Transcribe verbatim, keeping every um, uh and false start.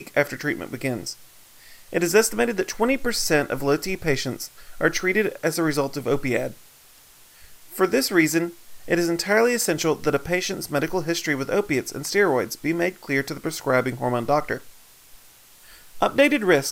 after treatment begins. It is estimated that twenty percent of low T patients are treated as a result of opioid. For this reason, it is entirely essential that a patient's medical history with opiates and steroids be made clear to the prescribing hormone doctor. Updated risks